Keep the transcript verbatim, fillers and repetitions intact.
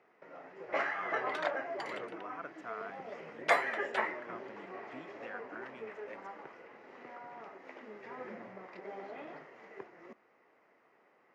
But a lot of times, you're going to see a company beat their earnings expectations.